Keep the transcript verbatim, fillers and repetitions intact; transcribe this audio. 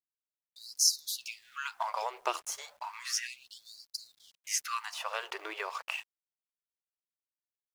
Se déroule en grande partie au Muséum d'histoire naturelle de New York.